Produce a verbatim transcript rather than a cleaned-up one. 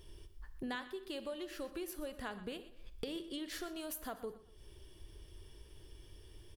নাকি কেবলই শোপিস হয়ে থাকবে এই ঈর্ষণীয় স্থাপত্য?